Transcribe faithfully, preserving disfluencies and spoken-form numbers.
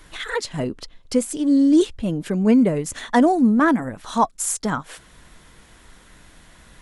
He had hoped to see leaping from windows and all manner of hot stuff.